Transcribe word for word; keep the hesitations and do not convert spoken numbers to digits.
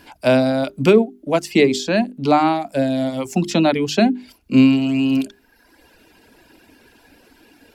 był łatwiejszy dla funkcjonariuszy